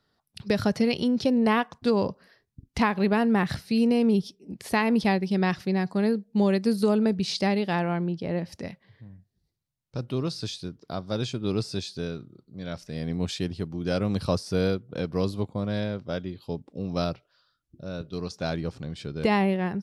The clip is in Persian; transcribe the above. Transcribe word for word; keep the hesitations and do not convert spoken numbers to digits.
به خاطر اینکه نقد و تقریبا مخفی نمی سعی می‌کرده که مخفی نکنه، مورد ظلم بیشتری قرار می‌گرفته. بعد درست داشته، اولش رو درست داشته میرفته، یعنی مشکلی که بوده رو میخواسته ابراز بکنه ولی خب اونور درست دریافت نمیشده. دقیقاً.